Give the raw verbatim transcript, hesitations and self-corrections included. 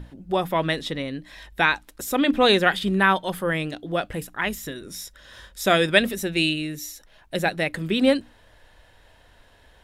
worthwhile mentioning that some employers are actually now offering workplace I S As. So the benefits of these is that they're convenient,